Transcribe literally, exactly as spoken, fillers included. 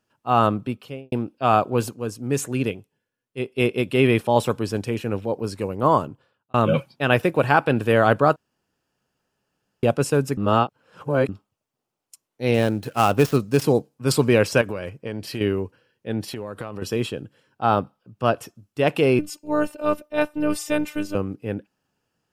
um, became uh, was was misleading. It, it, it gave a false representation of what was going on. Um, yep. And I think what happened there, I brought the episodes and uh, this will this will this will be our segue into into our conversation. Uh, but decades worth of ethnocentrism in